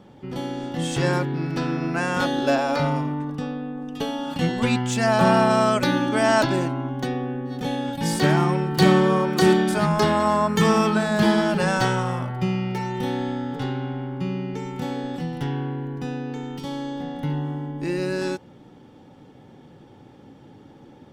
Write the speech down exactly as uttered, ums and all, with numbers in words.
shouting out loud. Reach out and grab it. Sound comes a tumbling out. It